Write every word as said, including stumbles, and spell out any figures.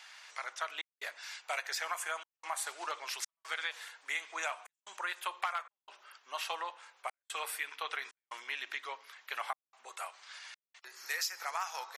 para estar limpia, para que sea una ciudad mucho más segura, con sus zonas verdes bien cuidadas. Es un proyecto para todos, no solo para esos ciento treinta y nueve mil y pico que nos han votado. De ese trabajo que